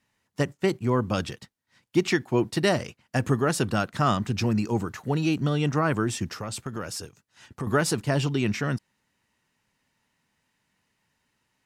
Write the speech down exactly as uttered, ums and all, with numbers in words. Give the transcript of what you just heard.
that fit your budget. Get your quote today at Progressive dot com to join the over twenty-eight million drivers who trust Progressive. Progressive Casualty Insurance.